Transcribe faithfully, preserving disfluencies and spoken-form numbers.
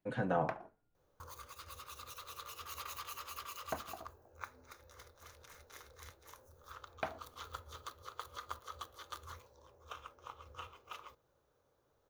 能看到。